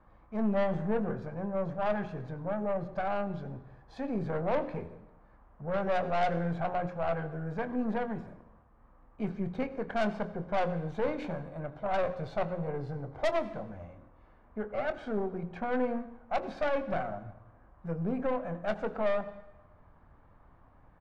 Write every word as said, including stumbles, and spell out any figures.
in those rivers and in those watersheds and where those towns and cities are located, where that water is, how much water there is. That means everything. If you take the concept of privatization and apply it to something that is in the public domain, you're absolutely turning upside down the legal and ethical